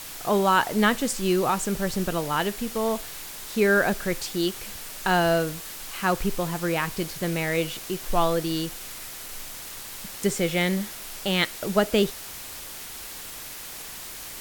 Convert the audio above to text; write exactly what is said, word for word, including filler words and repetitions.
a lot, not just you, awesome person, but a lot of people hear a critique of how people have reacted to the marriage equality decision, and what they